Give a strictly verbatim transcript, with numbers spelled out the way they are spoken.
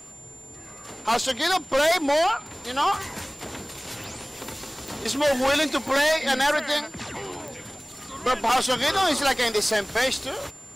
Has Shakira play more, you know? He's more willing to play and everything. But Shakira is like in the same page too.